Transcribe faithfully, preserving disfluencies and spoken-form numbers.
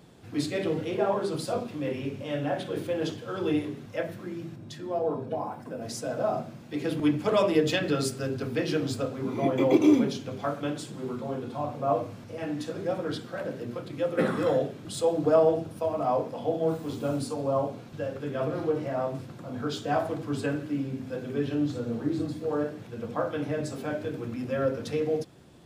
We scheduled eight hours of subcommittee and actually finished early every two-hour block that I set up, because we put on the agendas the divisions that we were going over, which departments we were going to talk about. And to the governor's credit, they put together a bill so well thought out, the homework was done so well, that the governor would have, and her staff would present the, the divisions and the reasons for it. The department heads affected would be there at the table.